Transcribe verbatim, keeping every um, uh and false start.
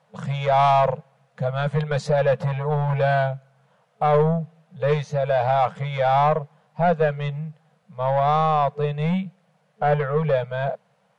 خيار كما في المسألة الأولى أو ليس لها خيار، هذا من مواطن العلماء